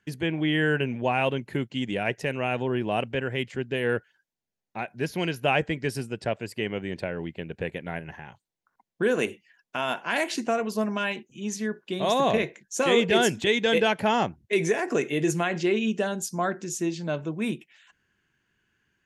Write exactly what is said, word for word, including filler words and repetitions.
He's been weird and wild and kooky. The I ten rivalry, a lot of bitter hatred there. Uh, this one is the, I think this is the toughest game of the entire weekend to pick at nine and a half. Really? Uh, I actually thought it was one of my easier games oh, to pick. So J E Dunn, J E Dunn dot com. Exactly. It is my J E Dunn smart decision of the week.